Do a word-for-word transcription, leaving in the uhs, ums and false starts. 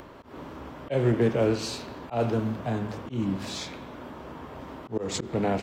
every bit as Adam and Eve's were supernatural.